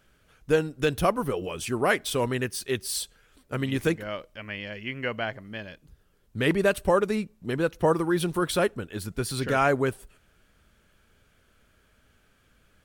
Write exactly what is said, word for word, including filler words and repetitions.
than than Tuberville was. You're right. So I mean, it's it's. I mean, you, you think. Go, I mean, yeah, you can go back a minute. Maybe that's part of the maybe that's part of the reason for excitement is that this is sure. a guy with